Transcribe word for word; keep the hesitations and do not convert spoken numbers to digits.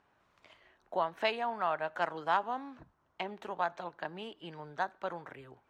Quan feia una hora que rodàvem, hem trobat el camí inundat per un riu.